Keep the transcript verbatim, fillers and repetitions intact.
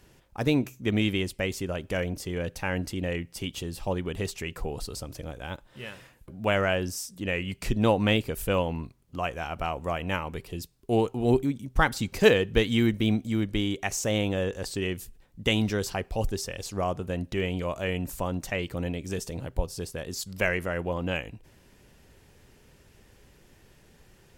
I think the movie is basically like going to a Tarantino teacher's Hollywood history course or something like that. Yeah. Whereas, you know, you could not make a film like that about right now because, or, or perhaps you could, but you would be you would be essaying a, a sort of dangerous hypothesis rather than doing your own fun take on an existing hypothesis that is very, very well known.